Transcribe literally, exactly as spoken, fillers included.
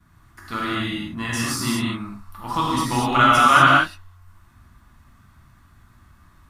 ktorí nie sú s ním ochotní spolupracovať,